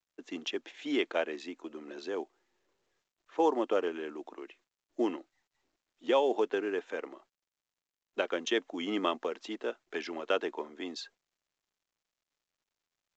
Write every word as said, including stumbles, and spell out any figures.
îți începi fiecare zi cu Dumnezeu, fă următoarele lucruri. unu. Ia o hotărâre fermă. Dacă începi cu inima împărțită, pe jumătate convins,